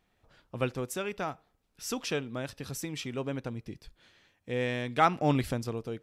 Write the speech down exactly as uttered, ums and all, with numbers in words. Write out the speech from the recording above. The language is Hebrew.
אבל אתה יוצר איתה סוג של מערכת יחסים שהיא לא באמת אמיתית. גם OnlyFans על אותו